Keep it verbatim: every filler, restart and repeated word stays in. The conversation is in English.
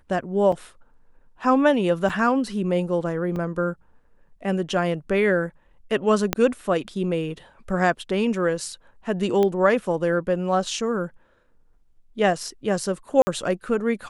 That wolf. How many of the hounds he mangled, I remember. And the giant bear. It was a good fight he made, perhaps dangerous. Had the old rifle there been less sure. Yes, yes, of course, I could recall